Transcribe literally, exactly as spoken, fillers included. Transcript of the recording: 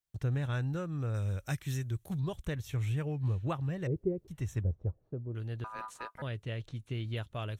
Mer, un homme euh, accusé de coup mortel sur Jérôme Warmel a été acquitté, Sébastien. Ce Boulonnais de Fetzer a été acquitté hier par la